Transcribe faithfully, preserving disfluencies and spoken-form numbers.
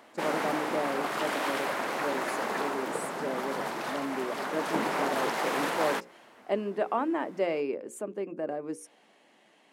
Sekarang kami guys, at the when the judgment got out in court. And on that day, something that I was